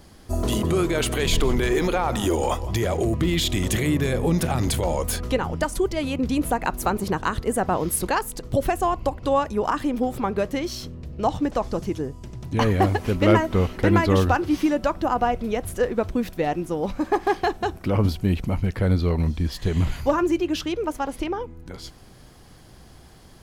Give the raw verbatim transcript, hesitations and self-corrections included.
Die Bürgersprechstunde im Radio. Der O B steht Rede und Antwort. Genau, das tut er jeden Dienstag ab zwanzig nach acht, ist er bei uns zu Gast. Professor Doktor Joachim Hofmann-Göttich, noch mit Doktortitel. Ja, ja, der bleibt mal, doch, keine Sorge. Bin mal Sorge. gespannt, wie viele Doktorarbeiten jetzt äh, überprüft werden. So. Glauben Sie mir, ich mache mir keine Sorgen um dieses Thema. Wo haben Sie die geschrieben? Was war das Thema? Das